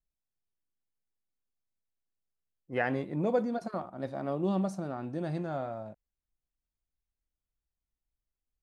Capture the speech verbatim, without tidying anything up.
يعني النوبه دي مثلا، انا أنا قالوها مثلا عندنا هنا.